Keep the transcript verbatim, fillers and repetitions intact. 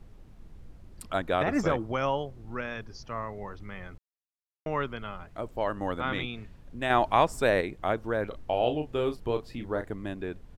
I gotta That is say, a well-read Star Wars man. More than I. Uh, far more than I me. Mean, now, I'll say, I've read all of those books he recommended